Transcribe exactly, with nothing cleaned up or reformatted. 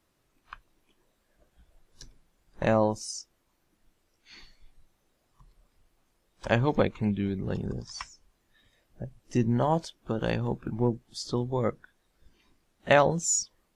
else. I hope I can do it like this. I did not, but I hope it will still work. Else